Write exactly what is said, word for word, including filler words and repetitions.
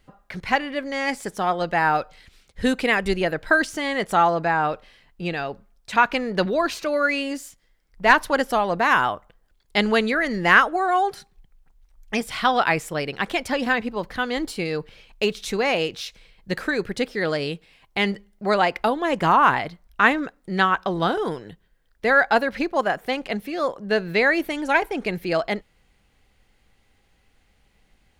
competitiveness. It's all about who can outdo the other person. It's all about, you know, talking the war stories. That's what it's all about. And when you're in that world, it's hella isolating. I can't tell you how many people have come into H two H, the crew particularly, and we're like, oh my God, I'm not alone. There are other people that think and feel the very things I think and feel. And